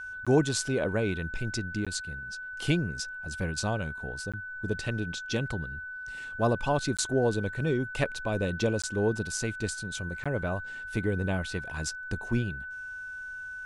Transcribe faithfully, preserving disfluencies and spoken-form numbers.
gorgeously arrayed in painted deerskins, kings, as Verrazzano calls them, with attendant gentlemen, while a party of squaws in a canoe, kept by their jealous lords at a safe distance from the caravel, figure in the narrative as the Queen.